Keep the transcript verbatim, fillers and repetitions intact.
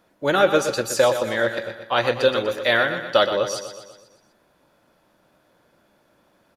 When I visited South America, I had dinner with Aaron Douglas,